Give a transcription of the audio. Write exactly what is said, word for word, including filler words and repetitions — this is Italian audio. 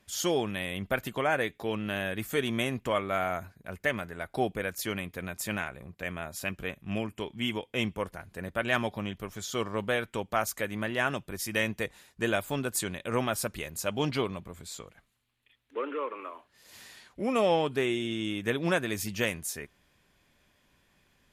persone, in particolare con riferimento alla, al tema della cooperazione internazionale, un tema sempre molto vivo e importante. Ne parliamo con il professor Roberto Pasca di Magliano, presidente della Fondazione Roma Sapienza. Buongiorno professore. Buongiorno. Uno dei, del, una delle esigenze